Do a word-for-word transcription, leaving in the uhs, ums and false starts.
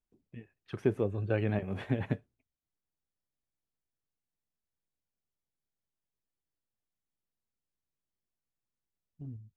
え直接は存じ上げないので。うん